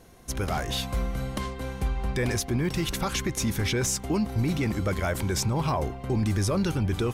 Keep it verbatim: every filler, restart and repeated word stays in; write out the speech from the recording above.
Bereich. Denn es benötigt fachspezifisches und medienübergreifendes Know-how, um die besonderen Bedürfnisse